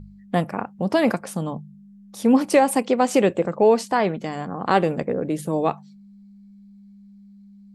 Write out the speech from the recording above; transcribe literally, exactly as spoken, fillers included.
なんかもうとにかくその気持ちは先走るっていうかこうしたいみたいなのはあるんだけど理想は